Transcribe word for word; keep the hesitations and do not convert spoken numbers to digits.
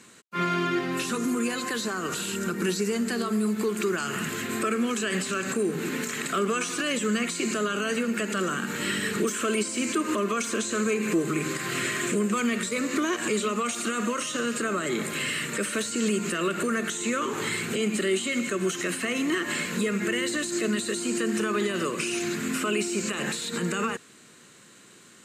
Soc Muriel Casals, la presidenta d'Òmnium Cultural. Per molts anys, R A C u. El vostre és un èxit de la ràdio en català. Us felicito pel vostre servei públic. Un bon exemple és la vostra borsa de treball, que facilita la connexió entre gent que busca feina i empreses que necessiten treballadors. Felicitats. Endavant.